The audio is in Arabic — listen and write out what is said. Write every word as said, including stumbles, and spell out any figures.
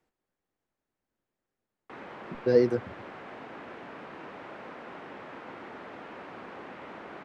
ده ايه ده؟